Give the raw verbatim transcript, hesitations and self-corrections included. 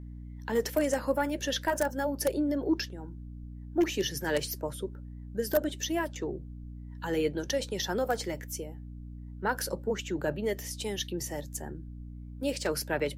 Ale twoje zachowanie przeszkadza w nauce innym uczniom. Musisz znaleźć sposób, by zdobyć przyjaciół, ale jednocześnie szanować lekcje. Max opuścił gabinet z ciężkim sercem. Nie chciał sprawiać